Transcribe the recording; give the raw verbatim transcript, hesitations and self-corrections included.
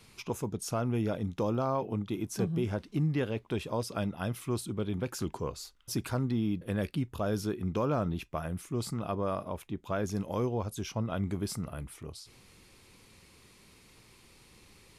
Stoffe bezahlen wir ja in Dollar und die E Z B mhm. hat indirekt durchaus einen Einfluss über den Wechselkurs. Sie kann die Energiepreise in Dollar nicht beeinflussen, aber auf die Preise in Euro hat sie schon einen gewissen Einfluss.